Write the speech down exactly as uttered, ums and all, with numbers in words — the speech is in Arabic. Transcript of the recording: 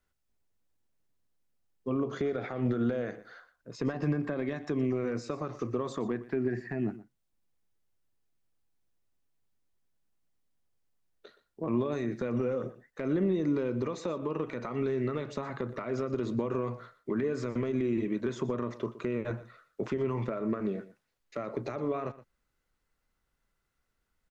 كله بخير الحمد لله. سمعت ان انت رجعت من السفر في الدراسة وبقيت تدرس هنا. والله طب كلمني، الدراسة بره كانت عاملة ايه؟ ان انا بصراحة كنت عايز ادرس بره، وليا زمايلي بيدرسوا بره في تركيا، وفي منهم في المانيا، فكنت حابب اعرف.